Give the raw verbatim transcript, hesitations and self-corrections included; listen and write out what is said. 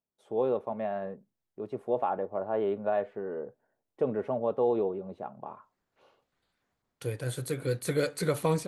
所有方面，尤其佛法这块儿，它也应该是政治生活都有影响吧？对，但是这个这个这个方向